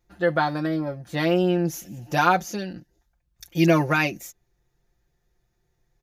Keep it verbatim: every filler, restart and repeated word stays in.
by the name of James Dobson, you know, writes,